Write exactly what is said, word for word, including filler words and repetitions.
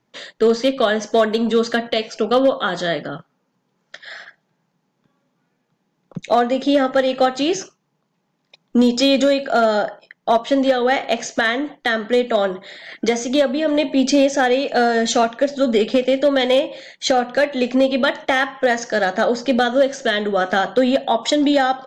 तो उसके कॉरेस्पॉन्डिंग जो उसका टेक्स्ट होगा वो आ जाएगा। और देखिए यहाँ पर एक और चीज, नीचे ये जो एक ऑप्शन दिया हुआ है एक्सपैंड टेम्पलेट ऑन, जैसे कि अभी हमने पीछे ये सारे शॉर्टकट्स जो देखे थे, तो मैंने शॉर्टकट लिखने के बाद टैब प्रेस करा था, उसके बाद वो एक्सपैंड हुआ था। तो ये ऑप्शन भी आप